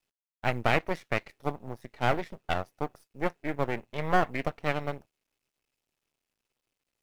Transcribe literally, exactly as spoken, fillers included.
Ein weites Spektrum musikalischen Ausdrucks wird über den immer wiederkehrenden